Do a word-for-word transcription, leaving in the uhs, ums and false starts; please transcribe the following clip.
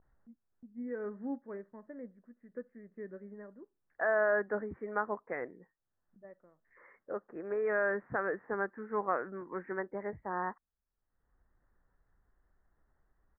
Tu dis euh, vous pour les Français, mais du coup, tu, toi, tu, tu es d'originaire d'où? Euh, d'origine marocaine. D'accord. Ok, mais euh, ça, ça m'a toujours... euh, je m'intéresse à